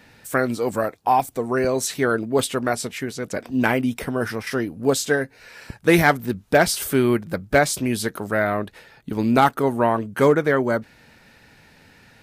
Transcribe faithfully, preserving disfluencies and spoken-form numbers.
friends over at Off the Rails here in Worcester, Massachusetts at ninety Commercial Street, Worcester. They have the best food, the best music around. You will not go wrong. Go to their web.